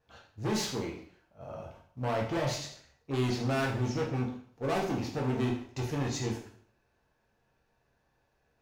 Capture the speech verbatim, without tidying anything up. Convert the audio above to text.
This week, uh, my guest is a man who's written what I think is probably the definitive